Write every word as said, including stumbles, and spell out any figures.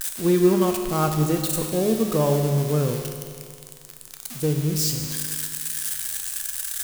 We will not part with it for all the gold in the world. Then he said,